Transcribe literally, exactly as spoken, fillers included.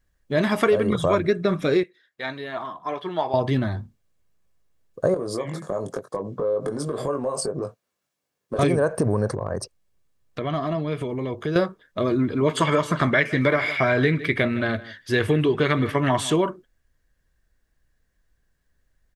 يعني احنا فرق بيننا ايوه صغير فاهم. جدا، فايه يعني على طول مع بعضينا يعني. ايوه بالظبط فاهمني؟ فهمتك. طب بالنسبه لحوار المصيف ده، ما تيجي ايوه. نرتب ونطلع عادي؟ طب انا انا موافق والله لو كده. أو ال- الواد صاحبي اصلا كان باعت لي امبارح لينك، كان زي فندق كده، كان بيفرجنا على الصور.